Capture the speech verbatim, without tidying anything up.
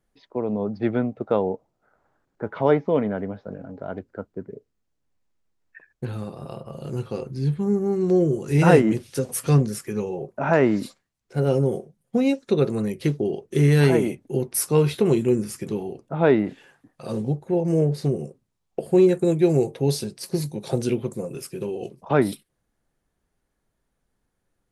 頃の自分とかを、がかわいそうになりましたね。なんかあれ使ってて。いやー、なんか自分も は エーアイ めっい、ちゃ使うんですけど、はい、ただあの、翻訳とかでもね、結構 はい、エーアイ を使う人もいるんですけど、はい、あの、僕はもうその、翻訳の業務を通してつくづく感じることなんですけど、はい。